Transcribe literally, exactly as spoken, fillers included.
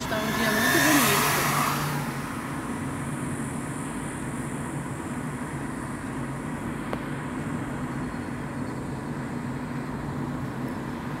Está um dia muito bonito.